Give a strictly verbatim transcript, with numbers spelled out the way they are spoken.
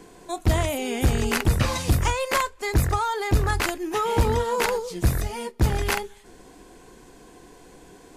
thing. Ain't nothing spoiling my good mood.